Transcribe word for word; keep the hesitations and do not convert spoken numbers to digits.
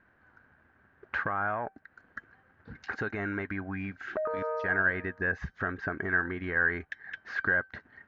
trial. So again, maybe we've, we've generated this from some intermediary script,